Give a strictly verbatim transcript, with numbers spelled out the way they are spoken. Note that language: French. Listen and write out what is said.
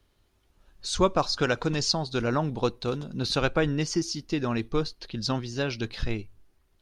soit parce que la connaissance de la langue bretonne ne serait pas une nécessité dans les postes qu'ils envisagent de créer.